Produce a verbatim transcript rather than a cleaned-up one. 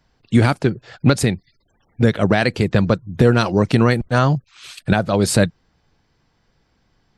You have to, I'm not saying like eradicate them, but they're not working right now. And I've always said,